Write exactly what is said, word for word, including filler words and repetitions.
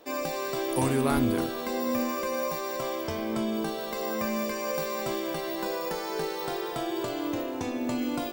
Orlander.